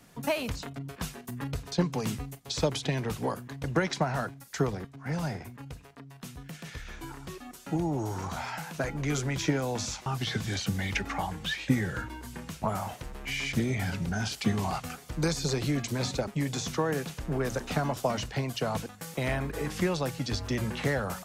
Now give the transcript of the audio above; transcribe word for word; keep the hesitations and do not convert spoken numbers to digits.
page. Simply substandard work. It breaks my heart, truly. Really? Ooh, that gives me chills. Obviously, there's some major problems here. Wow, she has messed you up. This is a huge misstep. You destroyed it with a camouflage paint job, and it feels like you just didn't care.